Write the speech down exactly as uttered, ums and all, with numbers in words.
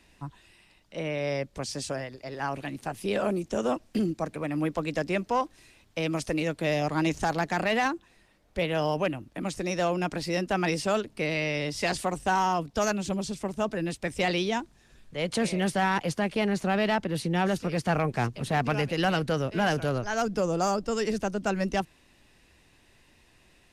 eh, pues eso, el, el, la organización y todo, porque bueno, en muy poquito tiempo hemos tenido que organizar la carrera, pero bueno, hemos tenido una presidenta, Marisol, que se ha esforzado, todas nos hemos esforzado, pero en especial ella. De hecho, eh, si no está está aquí a nuestra vera, pero si no hablas sí, porque está ronca. O sea, porque te, lo ha dado todo, lo ha dado todo. Lo ha dado todo, lo ha dado todo y está totalmente a...